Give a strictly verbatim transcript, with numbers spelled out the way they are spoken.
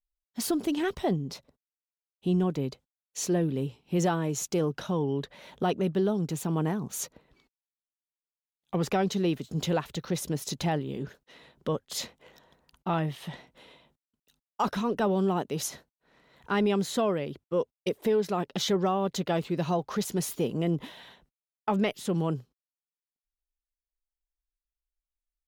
Has something happened?" He nodded, slowly, his eyes still cold, like they belonged to someone else. "I was going to leave it until after Christmas to tell you, but I've... I can't go on like this. Amy, I'm sorry, but it feels like a charade to go through the whole Christmas thing, and I've met someone."